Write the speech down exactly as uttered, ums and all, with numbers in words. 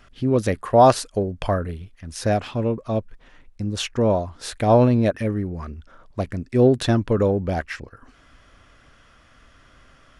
He was a cross old party and sat huddled up in the straw, scowling at everyone like an ill-tempered old bachelor.